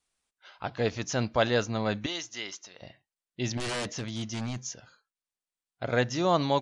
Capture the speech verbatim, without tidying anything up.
а коэффициент полезного бездействия измеряется в единицах. Родион мог